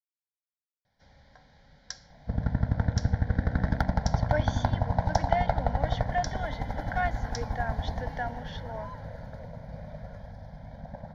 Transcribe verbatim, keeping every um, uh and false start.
Спасибо, благодарю. Можешь продолжить. Показывай там, что там ушло.